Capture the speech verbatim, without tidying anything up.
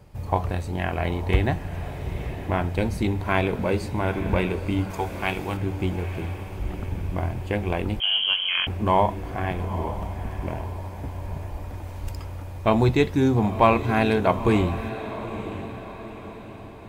khó tại nhà lại như thế nè bạn chẳng xin hai lượng bảy mà được bảy lượng pi không hai lượng được pi được pi bạn chẳng lấy nhé đó hai lượng một và mỗi tiết cứ vòng hai lượng đọc pi